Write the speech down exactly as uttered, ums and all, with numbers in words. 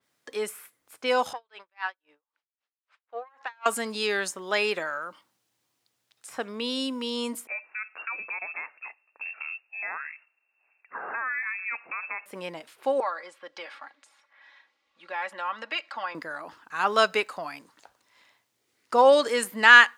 is still holding value four thousand years later, to me means in it. Four is the difference. You guys know I'm the Bitcoin girl. I love Bitcoin. Gold is not